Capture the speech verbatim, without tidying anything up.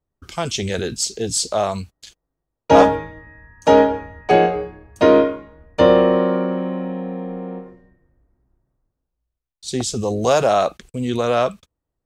punching it. It's it's um up. See, so the let up, when you let up,